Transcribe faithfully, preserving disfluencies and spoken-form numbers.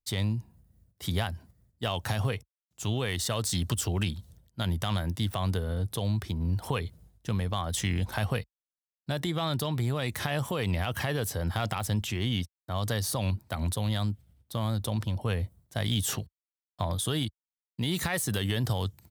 今天提案要开会，主委消极不处理，那你当然地方的中评会就没办法去开会。那地方的中评会开会，你还要开得成，还要达成决议，然后再送党中央中央的中评会再议处。哦，所以你一开始的源头